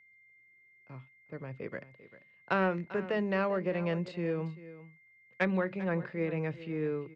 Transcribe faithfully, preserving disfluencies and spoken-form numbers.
Oh, they're my favorite. Um, but then now we're getting into, I'm working on creating a few